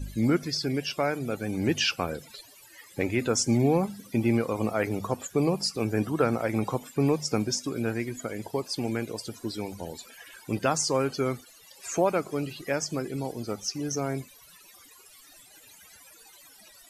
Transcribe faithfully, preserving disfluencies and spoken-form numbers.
möglichst viel mitschreiben, weil wenn ihr mitschreibt, dann geht das nur, indem ihr euren eigenen Kopf benutzt. Und wenn du deinen eigenen Kopf benutzt, dann bist du in der Regel für einen kurzen Moment aus der Fusion raus. Und das sollte vordergründig erstmal immer unser Ziel sein.